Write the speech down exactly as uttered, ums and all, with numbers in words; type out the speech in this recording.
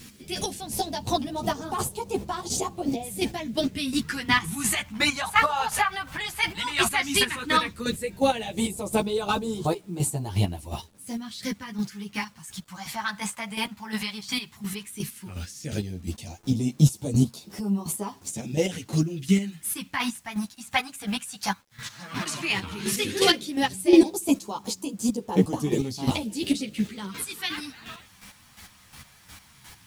T'es offensant d'apprendre le mandarin. Parce que t'es pas japonaise. C'est pas le bon pays, connasse. Vous êtes meilleurs potes. Ça ne concerne plus cette Les meilleurs amis, c'est le côté côte. C'est quoi la vie sans sa meilleure amie? Oui, mais ça n'a rien à voir. Ça marcherait pas dans tous les cas, parce qu'il pourrait faire un test A D N pour le vérifier et prouver que c'est faux. Oh, sérieux, Becca, il est hispanique. Comment ça? Sa mère est colombienne. C'est pas hispanique. Hispanique, c'est mexicain. Je vais appeler. C'est toi qui me harcèle. Non, c'est toi. Je t'ai dit de pas me parler. Écoutez, monsieur. Elle dit que j'ai le cul plat. Tiffany.